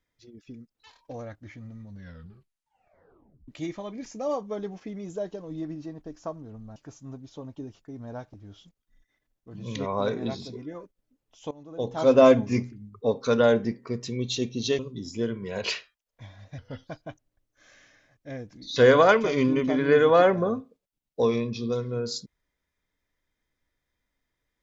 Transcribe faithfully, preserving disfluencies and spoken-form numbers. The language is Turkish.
bir film olarak düşündüm bunu yani. Keyif alabilirsin ama böyle bu filmi izlerken uyuyabileceğini pek sanmıyorum ben. Dakikasında bir sonraki dakikayı merak ediyorsun. Böyle sürekli Ya, merakla geliyor. Sonunda da bir o ters köşe kadar oluyor dik filmin. o kadar dikkatimi çekecek izlerim yani. Evet, Şey var mı? kendini Ünlü kendini birileri var izletir yani. mı? Oyuncuların arasında.